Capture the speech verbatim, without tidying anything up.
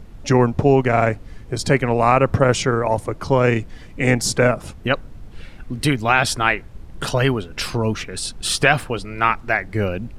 Jordan Poole guy is taking a lot of pressure off of Klay and Steph. Yep. Dude, last night, Klay was atrocious. Steph was not that good.